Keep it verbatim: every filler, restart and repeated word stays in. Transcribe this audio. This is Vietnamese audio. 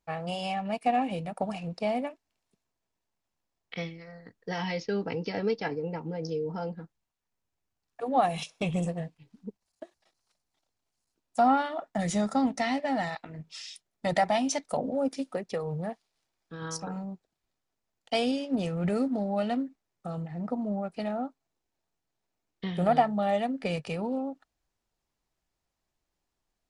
mà nghe mấy cái đó thì nó cũng hạn chế lắm. À, là hồi xưa bạn chơi mấy trò vận động là nhiều hơn hả? Đúng rồi. Có, hồi xưa có một cái đó là người ta bán sách cũ ở trước cửa trường á, À, xong thấy nhiều đứa mua lắm, mà mình hổng có mua cái đó. Tụi nó à, đam mê lắm kìa, kiểu